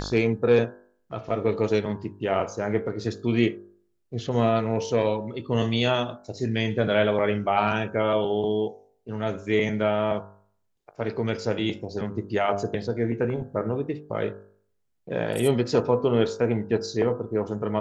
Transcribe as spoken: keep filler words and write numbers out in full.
sempre a fare qualcosa che non ti piace, anche perché se studi, insomma, non lo so, economia, facilmente andrai a lavorare in banca o in un'azienda a fare il commercialista, se non ti piace, pensa che vita di inferno che ti fai. Eh, io invece ho fatto l'università che mi piaceva perché ho sempre amato